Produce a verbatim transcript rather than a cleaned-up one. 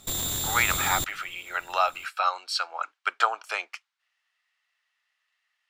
Great, I'm happy for you. You're in love. You found someone. But don't think